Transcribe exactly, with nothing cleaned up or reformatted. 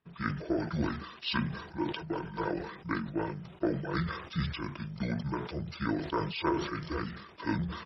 เพียงพอด้วยซึ่งรัฐบาลลาวได้วางเป้าหมายที่จะดึงดูดนักท่องเที่ยวต่างชาติให้ได้ถึง